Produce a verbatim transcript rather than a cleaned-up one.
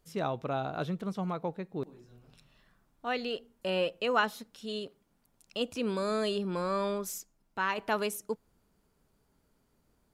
para a gente transformar qualquer coisa? Olha, é, eu acho que entre mãe, irmãos, pai, talvez o